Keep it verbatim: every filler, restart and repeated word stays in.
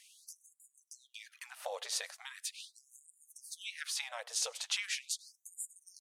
In the forty-sixth minute, we have seen United substitutions.